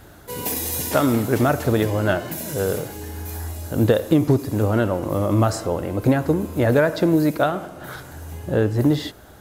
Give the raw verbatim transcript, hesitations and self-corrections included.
በጣም ሪማርካብል የሆነ እንደ ኢንፑት እንደሆነ ነው ማስበው ነው ምክንያቱም የሀገራችን ሙዚቃ ትንሽ